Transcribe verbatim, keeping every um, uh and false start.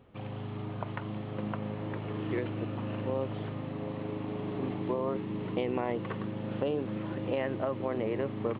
Here's the books, and my fame and of our native book.